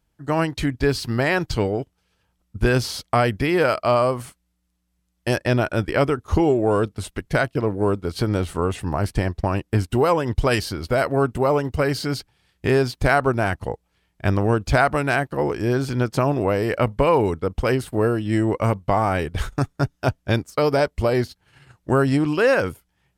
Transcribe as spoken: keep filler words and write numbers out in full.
going to dismantle this idea of, and, and uh, the other cool word, the spectacular word that's in this verse from my standpoint, is dwelling places. That word dwelling places is tabernacle. And the word tabernacle is, in its own way, abode, the place where you abide. And so that place where you live.